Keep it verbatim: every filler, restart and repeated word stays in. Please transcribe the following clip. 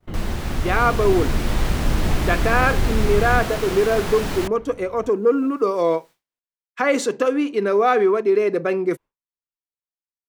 jaabawol Dakar innirata e liral gonki moto e oto lolluɗo o hayso tawi ina wawi waɗirede bange